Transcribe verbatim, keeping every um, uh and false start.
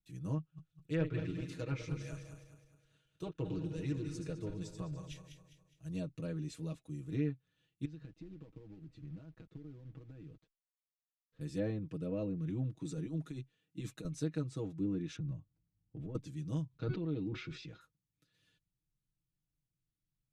вино и определить, хорошо ли оно. Тот поблагодарил их за готовность помочь. Они отправились в лавку еврея и захотели попробовать вина, которые он продает. Хозяин подавал им рюмку за рюмкой, и в конце концов было решено: вот вино, которое лучше всех.